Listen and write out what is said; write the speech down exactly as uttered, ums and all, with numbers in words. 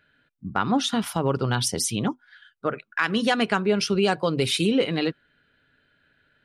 ¿vamos a favor de un asesino? Porque a mí ya me cambió en su día con The Shield, en el